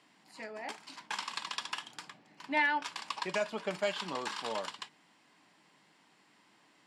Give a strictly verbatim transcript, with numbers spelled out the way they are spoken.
to it. Now... Yeah, that's what confessional is for.